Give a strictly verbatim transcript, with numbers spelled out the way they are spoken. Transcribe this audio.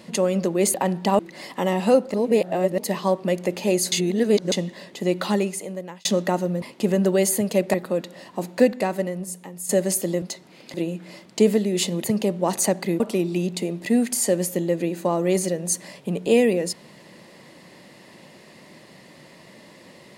joined the West undoubtedly, and I hope they will be able to help make the case for elevation to their colleagues in the national government, given the Western Cape record of good governance and service delivery. Devolution Western Cape WhatsApp group will lead to improved service delivery for our residents in areas